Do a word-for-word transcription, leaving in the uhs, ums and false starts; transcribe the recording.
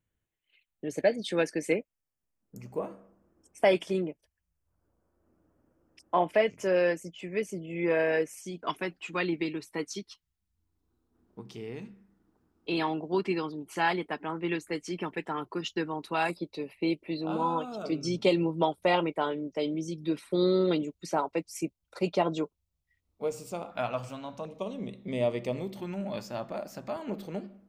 Je sais pas si tu vois ce que c'est? Du quoi? Cycling. En fait, heu, si tu veux, c'est du, heu, si en fait, tu vois les vélos statiques Ok. et en gros, tu es dans une salle et tu as plein de vélos statiques. En fait, tu as un coach devant toi qui te fait plus ou moins qui Ah, te dit quel mouvement faire, mais tu as une tu as une musique de fond et du coup, ça en fait, c'est très cardio. ouais, c'est ça. Alors j'en ai entendu parler, mais, mais avec un autre nom. euh, Ça a pas, ça a pas un autre nom?